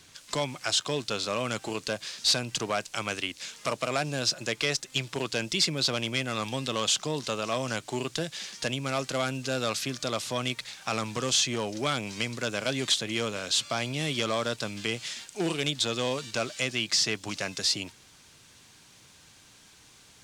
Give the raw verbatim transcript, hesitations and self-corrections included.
com escoltes de l'Ona Curta s'han trobat a Madrid. Per parlar-nos d'aquest importantíssim esdeveniment en el món de l'escolta de l'Ona Curta, tenim a l'altra banda del fil telefònic a l'Ambrosio Wang, membre de Ràdio Exterior d'Espanya i alhora també organitzador del E D X C vuitanta-cinc.